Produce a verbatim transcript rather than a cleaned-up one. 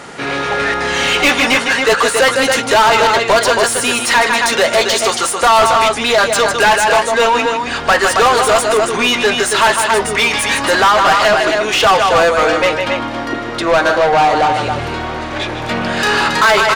Even if they could send me to die on the bottom of the sea, tie me to the edges of the stars, beat me until blood stops flowing. But as long as I still breathe and this heart still beats, the love I have for you shall forever remain. Do you wanna know why I love you? I